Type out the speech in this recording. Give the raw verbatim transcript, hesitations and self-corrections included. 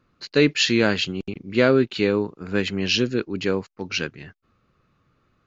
"Od tej przyjaźni Biały Kieł weźmie żywy udział w pogrzebie."